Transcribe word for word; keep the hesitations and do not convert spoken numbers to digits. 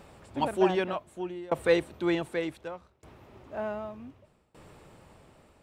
Maar voel je, voel je je tweeënvijftig? Um,